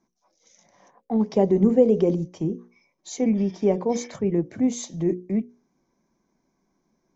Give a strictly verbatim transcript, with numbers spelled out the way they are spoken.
En cas de nouvelle égalité, celui qui a construit le plus de huttes